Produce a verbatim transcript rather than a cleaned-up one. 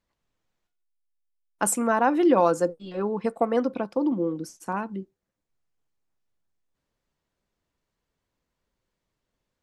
Assim, maravilhosa. E eu recomendo pra todo mundo, sabe?